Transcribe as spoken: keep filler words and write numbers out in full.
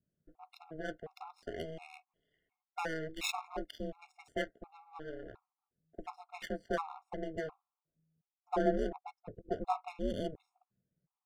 L'important, c'est euh, du changement qui est nécessaire pour, euh, pour faire que les choses soient améliorées. Dans le livre, en fait, dans le livre,